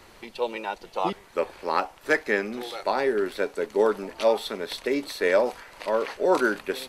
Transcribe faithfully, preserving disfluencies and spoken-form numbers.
He told me not to talk. The plot thickens. Buyers at the Gordon Elson estate sale are ordered to